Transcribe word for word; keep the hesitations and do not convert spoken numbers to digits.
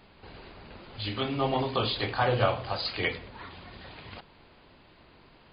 自分のものとして彼らを助け